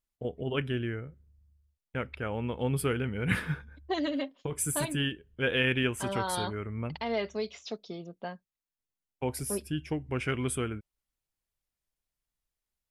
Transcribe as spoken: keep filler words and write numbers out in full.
O, o da geliyor. Yok ya, onu, onu söylemiyorum. Toxicity Hangi? ve Aerials'ı çok Aa, seviyorum ben. evet o ikisi çok iyi cidden. O, Toxicity'yi çok başarılı söyledi.